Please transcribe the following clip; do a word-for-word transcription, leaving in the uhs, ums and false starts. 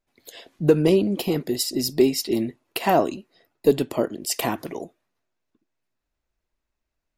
The main campus is based in Cali, the department's capital.